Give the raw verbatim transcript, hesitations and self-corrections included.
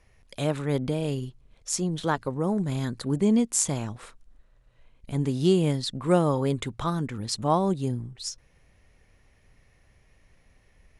Every day seems like a romance within itself, and the years grow into ponderous volumes.